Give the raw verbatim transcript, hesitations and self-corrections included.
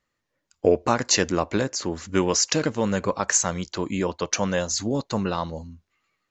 "Oparcie dla pleców było z czerwonego aksamitu i otoczone złotą lamą."